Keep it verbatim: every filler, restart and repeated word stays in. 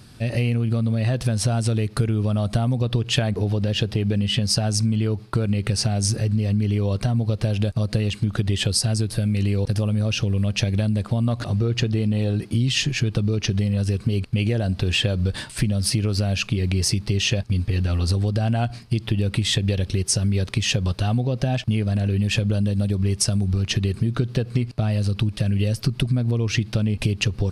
Én úgy gondolom, hogy hetven százalék körül van a támogatottság, óvoda esetében is ilyen száz millió környéke, százegy millió a támogatás, de a teljes működés az százötven millió, tehát valami hasonló nagyságrendek vannak. A bölcsödénél is, sőt a bölcsödénél azért még, még jelentősebb finanszírozás kiegészítése, mint például az óvodánál. Itt ugye a kisebb gyereklétszám miatt kisebb a támogatás. Nyilván előnyösebb lenne egy nagyobb létszámú bölcsödét működtetni. Pályázat útján ugye ezt tudtuk megvalósítani. Két csoport